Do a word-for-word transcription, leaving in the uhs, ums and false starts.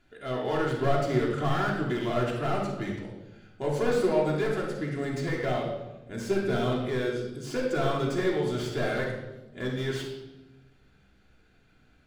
uh, orders brought to your car. It could be large crowds of people. Well, first of all, the difference between takeout and sit down is sit down, the tables are static, and you